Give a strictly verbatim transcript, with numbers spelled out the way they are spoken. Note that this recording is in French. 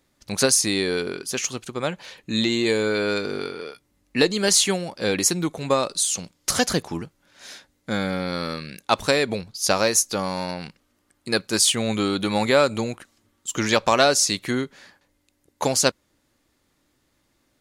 Donc ça, c'est euh, ça je trouve ça plutôt pas mal. Les euh, l'animation, euh, les scènes de combat sont très très cool. Euh, après, bon, ça reste un, une adaptation de, de manga, donc ce que je veux dire par là, c'est que quand ça